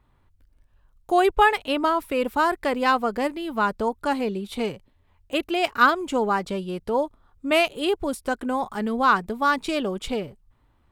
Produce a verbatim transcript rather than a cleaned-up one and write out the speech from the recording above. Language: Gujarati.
કોઈપણ એમાં ફેરફાર કર્યા વગરની વાતો કહેલી છે એટલે આમ જોવા જઈએ તો મેં એ પુસ્તકનો અનુવાદ વાંચેલો છે.